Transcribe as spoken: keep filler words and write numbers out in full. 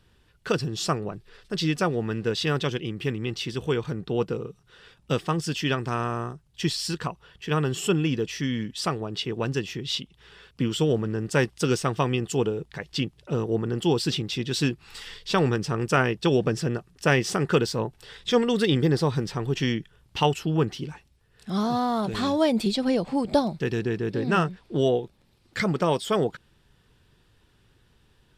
课程上完，那其实在我们的线上教学的影片里面，其实会有很多的呃方式去让他去思考，去让他能顺利的去上完且完整学习。比如说我们能在这个上方面做的改进，呃，我们能做的事情其实就是像我们很常在，就我本身呢、啊，在上课的时候，像我们录制影片的时候，很常会去抛出问题来。哦，抛问题就会有互动。对对对对对，嗯、那我看不到，虽然我